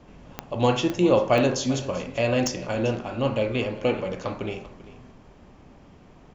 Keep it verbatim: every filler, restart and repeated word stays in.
A majority of pilots used by airlines in Ireland are not directly employed by the company